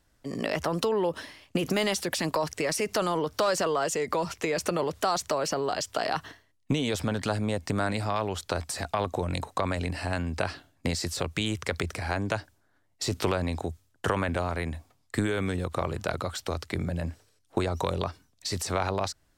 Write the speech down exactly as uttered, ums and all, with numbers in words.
että on tullut niitä menestyksen kohtia, sitten on ollut toisenlaisia kohtia, sitten on ollut taas toisenlaista. Ja... Niin, jos mä nyt lähden miettimään ihan alusta, että se alku on niin kuin kamelin häntä, niin sitten se on pitkä, pitkä häntä. Sitten tulee niin kuin dromedaarin kyömy, joka oli tämä kaksituhattakymmenen hujakoilla. Sitten se vähän laski.